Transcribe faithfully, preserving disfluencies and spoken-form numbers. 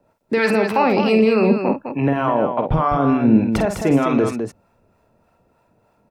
There was no point. He knew. Now, upon testing on this